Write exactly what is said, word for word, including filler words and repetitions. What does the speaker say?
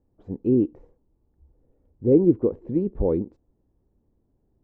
It's an eighth. Then you've got three points